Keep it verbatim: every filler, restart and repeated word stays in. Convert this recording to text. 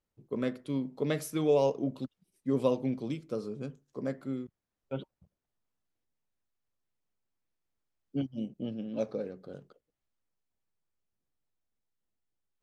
Como é que tu, como é que se deu ao- o clique? E houve algum clique, estás a ver? Como é que. Uhum, uhum, ok, ok, ok.